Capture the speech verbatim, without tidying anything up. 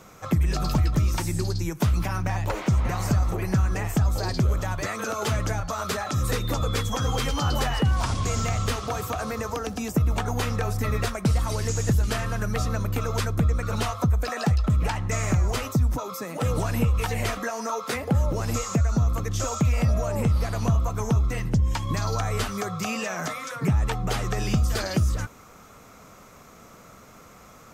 If you looking for your peace, then you do it through your fucking combat. Down south, we've been on that. South side, you would die. Bangalore, where I drop bombs at. Say cover, bitch, run away your mom's at. I've been that dope boy for a minute, rolling through your city with the windows tinted. I'ma get it how I live it as a man on a mission. I'm a killer with no pity, make a motherfucker feel it like goddamn, way too potent. One hit, get your head blown open. One hit, got a motherfucker choking. One hit, got a motherfucker roped in. Now I am your dealer. Got it by the liters.